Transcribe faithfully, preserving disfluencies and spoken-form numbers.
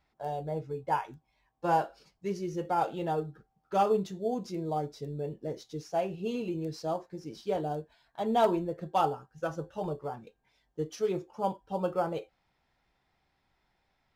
um, every day. But this is about, you know, going towards enlightenment, let's just say, healing yourself because it's yellow, and knowing the Kabbalah because that's a pomegranate, the tree of pomegranate